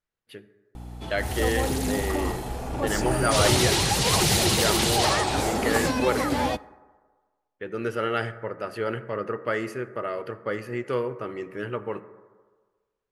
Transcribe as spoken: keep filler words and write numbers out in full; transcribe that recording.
Ya que eh, tenemos la bahía, digamos, que es el puerto, que es donde salen las exportaciones para otros países, para otros países y todo. También tienes la oportunidad